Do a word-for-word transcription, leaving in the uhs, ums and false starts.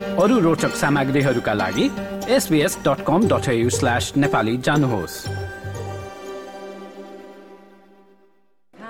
अरु रोचक सामग्रीहरूका लागि S B S dot come dot A you slash Nepali जानुहोस्।